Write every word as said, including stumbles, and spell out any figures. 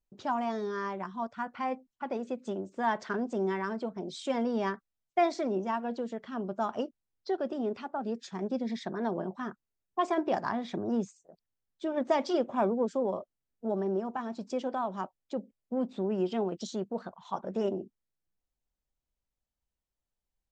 漂亮啊，然后他拍他的一些景色啊、场景啊，然后就很绚丽啊，但是你压根儿就是看不到，哎，这个电影它到底传递的是什么样的文化，它想表达是什么意思？就是在这一块儿，如果说我我们没有办法去接收到的话，就不足以认为这是一部很好的电影。